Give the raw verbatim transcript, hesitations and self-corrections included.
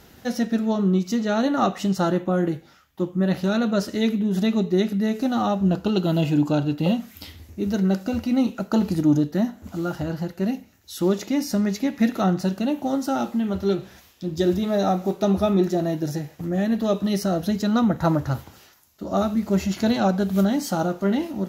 ऐसे फिर वो हम नीचे जा रहे हैं ना, ऑप्शन सारे पढ़ रहे, तो मेरा ख्याल है बस एक दूसरे को देख देख के ना आप नकल लगाना शुरू कर देते हैं। इधर नकल की नहीं अक्ल की ज़रूरत है। अल्लाह खैर खैर करे, सोच के समझ के फिर आंसर करें। कौन सा आपने मतलब जल्दी में आपको तमगा मिल जाना है इधर से, मैंने तो अपने हिसाब से ही चलना मट्ठा मट्ठा। तो आप भी कोशिश करें, आदत बनाएं, सारा पढ़ें और